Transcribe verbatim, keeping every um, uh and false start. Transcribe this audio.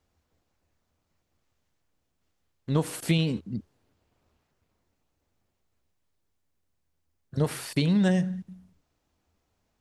No fim, no fim, né?